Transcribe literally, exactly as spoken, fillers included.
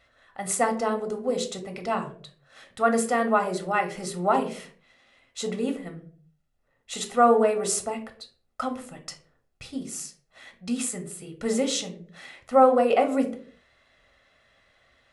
and sat down with a wish to think it out, to understand why his wife, his wife, should leave him, should throw away respect, comfort, peace, decency, position, throw away everything.